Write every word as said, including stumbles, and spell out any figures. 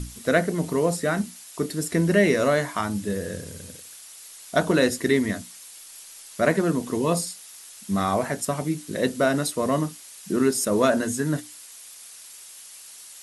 كنت راكب ميكروباص يعني، كنت في اسكندريه رايح عند اكل ايس كريم يعني. فراكب الميكروباص مع واحد صاحبي، لقيت بقى ناس ورانا بيقولوا للسواق نزلنا